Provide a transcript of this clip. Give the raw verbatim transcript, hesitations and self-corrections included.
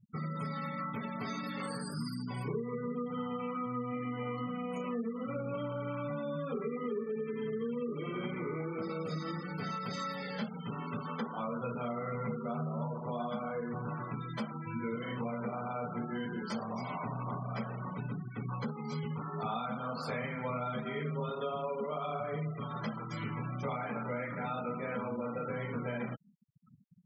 Trying to break out again, but the thing that